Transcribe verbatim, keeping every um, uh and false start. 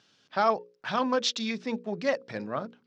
How how much do you think we'll get, Penrod?